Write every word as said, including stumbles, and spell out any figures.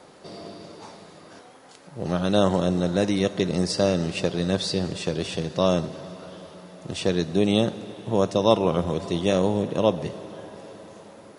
ومعناه أن الذي يقي الإنسان من شر نفسه، من شر الشيطان، من شر الدنيا، هو تضرعه والتجاؤه لربه.